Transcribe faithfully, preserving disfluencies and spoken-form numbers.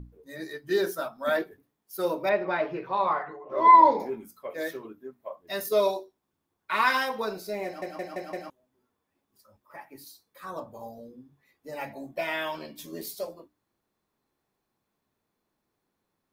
and it did something, right? So imagine if I hit hard. Oh, goodness, caught okay. the shoulder, didn't pop it. And so I wasn't saying it's gonna crack his collarbone. Then I go down into his shoulder.